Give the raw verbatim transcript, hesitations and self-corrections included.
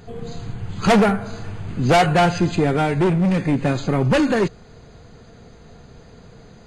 خدا ذات داسې چې هغه ډېر مینه کوي تاسو سره. بل دا